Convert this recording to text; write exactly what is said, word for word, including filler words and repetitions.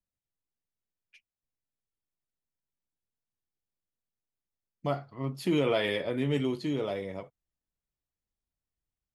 มาชื่ออะไรอันนี้ไม่รู้ชื่ออะไรไงครับ